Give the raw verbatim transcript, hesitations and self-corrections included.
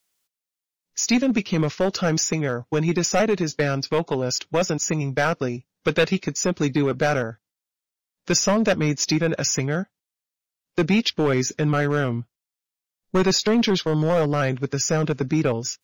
Steven became a full-time singer when he decided his band's vocalist wasn't singing badly, but that he could simply do it better. The song that made Steven a singer? The Beach Boys' In My Room. Where the Strangers were more aligned with the sound of the Beatles,